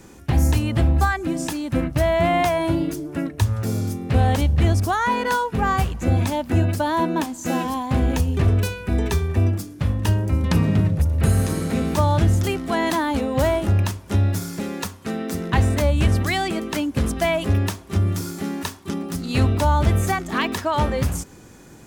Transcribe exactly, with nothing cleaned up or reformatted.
I see the fun, you see the pain, but it feels quite alright to have you by my side. You fall asleep when I awake. I say it's real, you think it's fake. You call it scent, I call it